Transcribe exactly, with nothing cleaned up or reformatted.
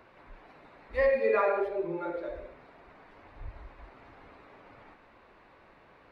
एक रियलाइजेशन होना चाहिए।